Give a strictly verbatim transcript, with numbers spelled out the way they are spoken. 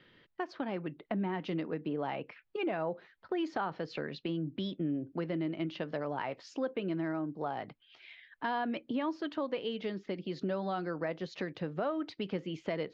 That's what I would imagine it would be like. You know, police officers being beaten within an inch of their life, slipping in their own blood. Um, he also told the agents that he's no longer registered to vote because he said it